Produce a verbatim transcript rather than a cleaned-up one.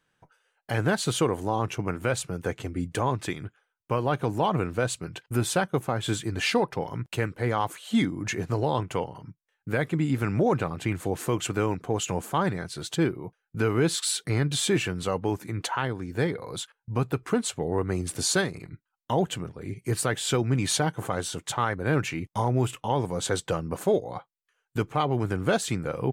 And that's the sort of long-term investment that can be daunting. But like a lot of investment, the sacrifices in the short term can pay off huge in the long term. That can be even more daunting for folks with their own personal finances too. The risks and decisions are both entirely theirs, but the principle remains the same. Ultimately, it's like so many sacrifices of time and energy almost all of us has done before. The problem with investing, though,